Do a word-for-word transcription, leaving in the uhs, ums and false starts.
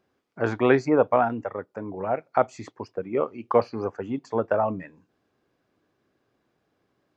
Església de planta rectangular, absis posterior i cossos afegits lateralment.